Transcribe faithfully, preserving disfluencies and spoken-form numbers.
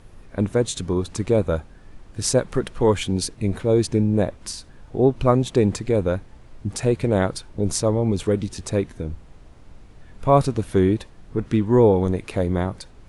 and vegetables together, the separate portions enclosed in nets, all plunged in together and taken out when someone was ready to take them. Part of the food would be raw when it came out,